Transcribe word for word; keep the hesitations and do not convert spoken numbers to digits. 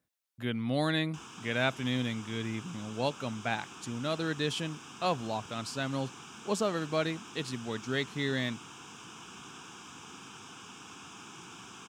Good morning, good afternoon, and good evening, and welcome back to another edition of Locked On Seminoles. What's up, everybody? It's your boy Drake here, and